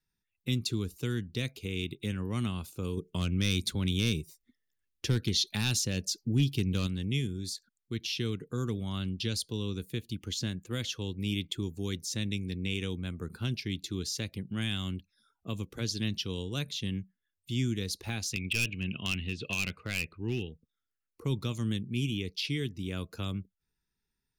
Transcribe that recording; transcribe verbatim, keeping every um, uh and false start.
into a third decade in a runoff vote on May twenty-eighth. Turkish assets weakened on the news, which showed Erdogan just below the fifty percent threshold needed to avoid sending the NATO member country to a second round of a presidential election, viewed as passing judgment on his autocratic rule. Pro-government media cheered the outcome,